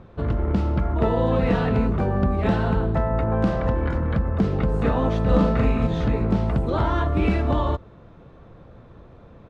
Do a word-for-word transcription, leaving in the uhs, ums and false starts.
Ой, аллилуйя, все, что дышит, славь Его.